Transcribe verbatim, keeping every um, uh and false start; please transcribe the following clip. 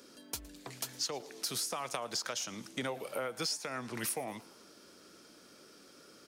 So, to start our discussion, you know, uh, this term reform